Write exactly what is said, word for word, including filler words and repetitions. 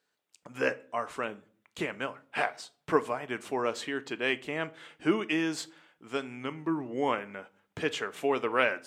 that our friend Cam Miller has provided for us here today. Cam, who is the number one pitcher for the Reds?